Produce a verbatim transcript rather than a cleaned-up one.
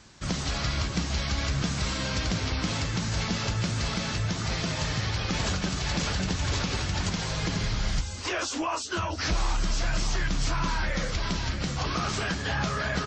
This was no contest in time. A mercenary